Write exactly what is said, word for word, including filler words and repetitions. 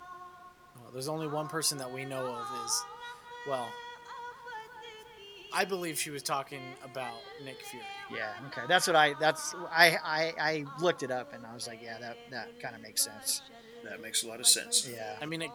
Well, there's only one person that we know of is, well, I believe she was talking about Nick Fury. Yeah, okay. That's what I, that's, I, I, I looked it up and I was like, yeah, that, that kind of makes sense. That makes a lot of sense. Yeah. I mean, it